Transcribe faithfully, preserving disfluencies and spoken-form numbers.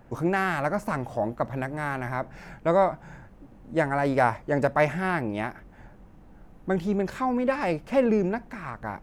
อยู่ข้างหน้าแล้วก็สั่งของกับพนักงานนะครับแล้วก็อย่างอะไรอีกอะอย่างจะไปห้างอย่างเงี้ยบางทีมันเข้าไม่ได้แค่ลืมหน้ากากอะ